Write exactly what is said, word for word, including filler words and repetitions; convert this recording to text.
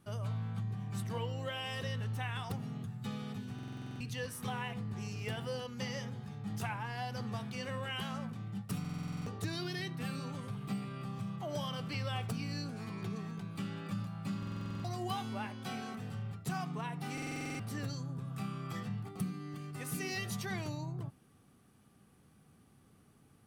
stroll right into town. He just like the other men, tired of mucking around. Do what it do, I wanna be like you, I wanna walk like you, talk like you too. You see it's true.